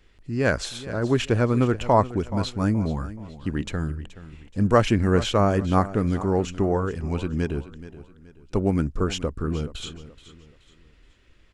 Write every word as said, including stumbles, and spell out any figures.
"Yes, I wish to have another talk with Miss Langmore," he returned, and brushing her aside, knocked on the girl's door and was admitted. The woman pursed up her lips.